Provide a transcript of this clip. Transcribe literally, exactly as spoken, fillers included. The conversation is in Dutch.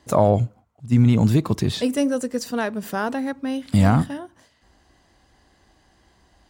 het al op die manier ontwikkeld is? Ik denk dat ik het vanuit mijn vader heb meegekregen. Ja.